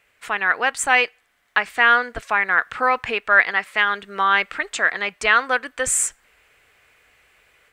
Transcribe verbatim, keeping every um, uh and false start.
fine art website. I found the Fine Art Pearl paper and I found my printer and I downloaded this